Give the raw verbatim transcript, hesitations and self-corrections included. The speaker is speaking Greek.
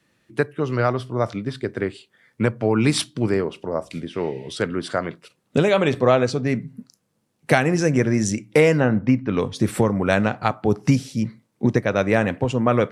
Τέτοιος μεγάλος πρωταθλητής και τρέχει. Είναι πολύ σπουδαίος πρωταθλητής ο Σερ Λούις Χάμιλτον. Δεν λέγαμε τις προάλλες ότι κανείς δεν κερδίζει έναν τίτλο στη Φόρμουλα ένα, αποτύχει ούτε κατά διάνοια. Πόσο μάλλον